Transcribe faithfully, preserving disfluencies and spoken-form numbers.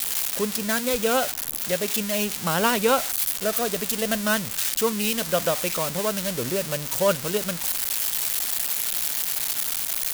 คุณกินน้ำเยอะๆอย่าไปกินไอ้หม่าล่าเยอะแล้วก็อย่าไปกินอะไรมันๆช่วงนี้เนี่ยดรอปๆไปก่อนเพราะว่าไม่งั้นเดี๋ยวเลือดมันข้นเพราะเลือดมัน